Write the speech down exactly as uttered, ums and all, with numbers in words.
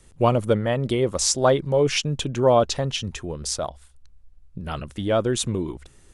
One of the men gave a slight motion to draw attention to himself. None of the others moved.